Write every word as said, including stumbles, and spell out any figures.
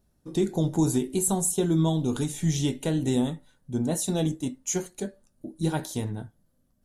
Composée essentiellement de réfugiés chaldéens de nationalité turque ou irakienne.